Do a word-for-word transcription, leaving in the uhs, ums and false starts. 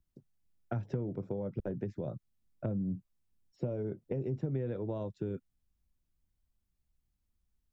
at all before I played this one. Um, so it, it took me a little while to